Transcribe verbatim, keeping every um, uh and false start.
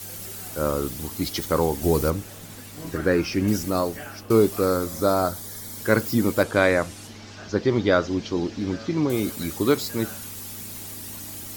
две тысячи второго года. Тогда я еще не знал, что это за картина такая. Затем я озвучил и мультфильмы, и художественные